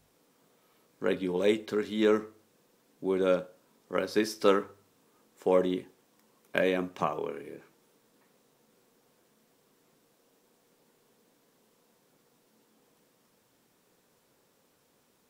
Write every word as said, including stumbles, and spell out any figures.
regulator here with a resistor for the A M power here.